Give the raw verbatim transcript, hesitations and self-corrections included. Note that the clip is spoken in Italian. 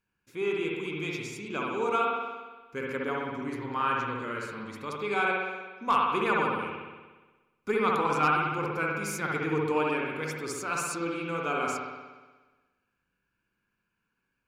Ferie qui invece si lavora perché abbiamo un turismo magico che adesso non vi sto a spiegare, ma veniamo a noi. Prima cosa importantissima che devo togliermi questo sassolino dalla